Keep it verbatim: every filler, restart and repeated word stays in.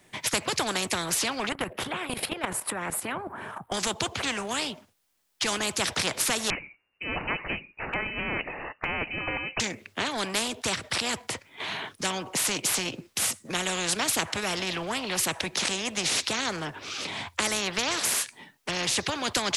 C'était quoi ton intention? Au lieu de clarifier la situation, on ne va pas plus loin, puis on interprète. Ça y est. Hein, on interprète. Donc, c'est, c'est, malheureusement, ça peut aller loin, là, ça peut créer des chicanes. À l'inverse, euh, je sais pas, moi, ton